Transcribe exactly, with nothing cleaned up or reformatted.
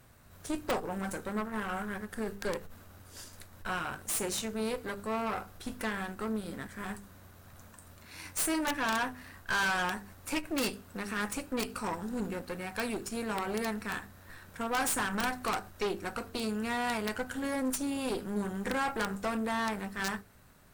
ที่ตกลงมาจากต้นมะพร้าวนะคะก็คือเกิดเสียชีวิตแล้วก็พิการก็มีนะคะซึ่งนะคะเทคนิคนะคะเทคนิคของหุ่นยนต์ตัวนี้ก็อยู่ที่ล้อเลื่อนค่ะเพราะว่าสามารถเกาะติดแล้วก็ปีนง่ายแล้วก็เคลื่อนที่หมุนรอบลำต้นได้นะคะ